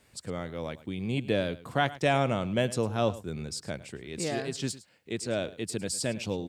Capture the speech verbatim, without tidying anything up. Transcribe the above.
Let's come out and go like, we need to crack down on mental health in this country. It's yeah. just, it's just it's a it's an essential